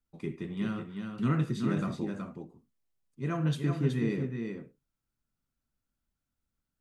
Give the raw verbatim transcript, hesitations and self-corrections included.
que tenía, que tenía no la necesidad, no tampoco. tampoco. Era una especie, Era una especie de, de